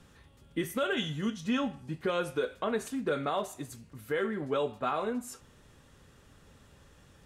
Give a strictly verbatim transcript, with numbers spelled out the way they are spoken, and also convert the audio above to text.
It's not a huge deal because the honestly the mouse is very well balanced.